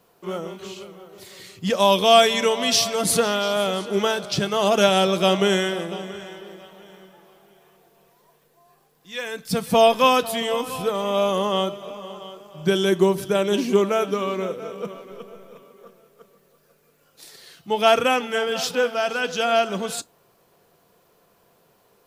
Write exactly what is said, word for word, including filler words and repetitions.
یه آقایی رو میشناسم اومد کنار القمه، یه اتفاقاتی افتاد دل گفتنشو نداره. مقرم نوشته و رجل حسین